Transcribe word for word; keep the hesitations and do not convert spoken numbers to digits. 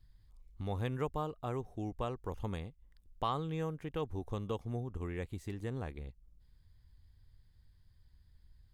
মহেন্দ্ৰপাল আৰু শূৰপাল প্ৰথমে পাল নিয়ন্ত্ৰিত ভূখণ্ডসমূহ ধৰি ৰাখিছিল যেন লাগে।